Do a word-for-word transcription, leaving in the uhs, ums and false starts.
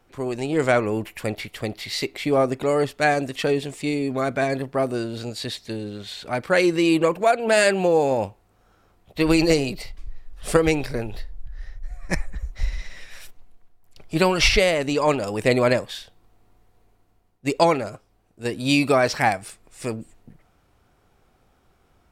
April, in the year of our Lord twenty twenty-six, you are the glorious band, the chosen few, my band of brothers and sisters. I pray thee, not one man more do we need from England. You don't want to share the honour with anyone else. The honour that you guys have for